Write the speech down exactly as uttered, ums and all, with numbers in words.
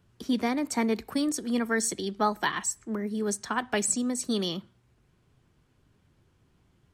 He then attended Queen's University, Belfast, where he was taught by Seamus Heaney.